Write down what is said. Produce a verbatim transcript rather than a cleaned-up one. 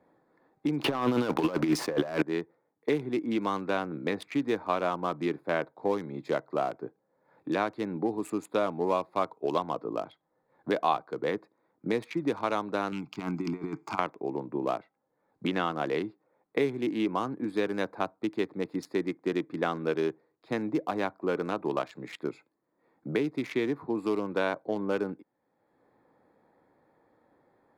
İmkanını bulabilselerdi, ehli imandan Mescid-i Haram'a bir fert koymayacaklardı. Lakin bu hususta muvaffak olamadılar. Ve akıbet, Mescid-i Haram'dan kendileri tard olundular. Binaenaleyh, ehli iman üzerine tatbik etmek istedikleri planları kendi ayaklarına dolaşmıştır. Beyt-i Şerif huzurunda onların